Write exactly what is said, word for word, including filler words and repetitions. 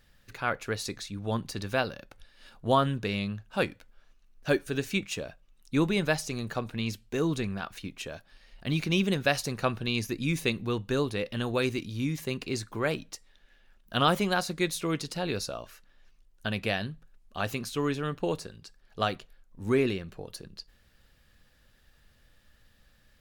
characteristics you want to develop. One being hope. Hope for the future. You'll be investing in companies building that future. And you can even invest in companies that you think will build it in a way that you think is great. And I think that's a good story to tell yourself. And again, I think stories are important. Like, really important.